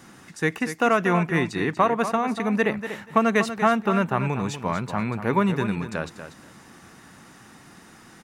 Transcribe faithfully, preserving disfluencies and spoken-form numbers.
빅스의 키스터라디오 홈페이지 바로 배송 지금 드림 코너 게시판 또는 단문 오십 원, 장문 백 원이 드는 문자